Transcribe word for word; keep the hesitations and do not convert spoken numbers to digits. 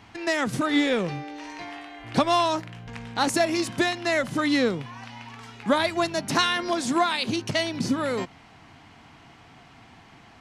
been there for you. Come on. I said he's been there for you. Right when the time was right, he came through.